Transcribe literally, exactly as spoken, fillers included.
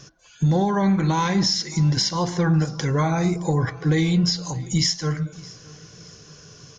Morang lies in the southern terai or plains of eastern